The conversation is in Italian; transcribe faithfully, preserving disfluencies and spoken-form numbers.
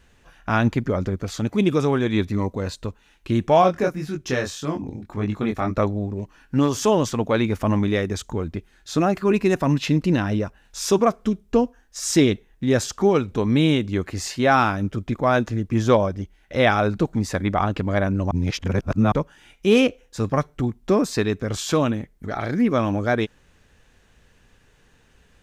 anche più altre persone. Quindi cosa voglio dirti con questo? Che i podcast di successo, come dicono i fantaguru, non sono solo quelli che fanno migliaia di ascolti, sono anche quelli che ne fanno centinaia, soprattutto se l'ascolto medio che si ha in tutti quanti gli episodi è alto, quindi si arriva anche magari al novanta, e soprattutto se le persone arrivano magari